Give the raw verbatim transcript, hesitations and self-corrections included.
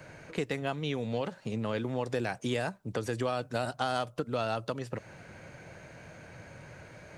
que tenga mi humor y no el humor de la I A. Entonces yo adapto, lo adapto a mis problemas.